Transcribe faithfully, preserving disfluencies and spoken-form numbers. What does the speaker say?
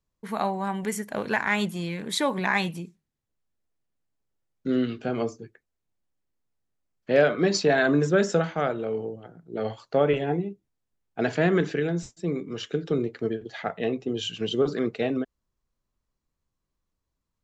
او هنبسط او لا، عادي شغل عادي. امم فاهم قصدك. هي ماشي يعني، أنا بالنسبه لي الصراحه لو لو هختار يعني، انا فاهم الفريلانسنج مشكلته انك ما بتحقق، يعني انت مش مش جزء من كيان